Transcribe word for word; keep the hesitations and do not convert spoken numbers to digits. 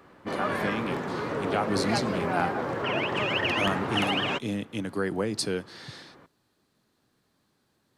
kind of thing, and, and God was using me in that um, in, in, in a great way to